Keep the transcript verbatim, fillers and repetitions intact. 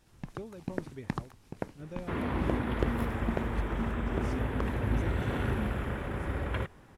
Still, they promise to be a help, and they are.